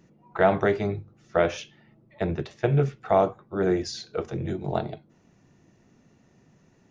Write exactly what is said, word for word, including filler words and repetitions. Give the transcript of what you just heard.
groundbreaking, fresh, and the definitive prog release of the new millennium.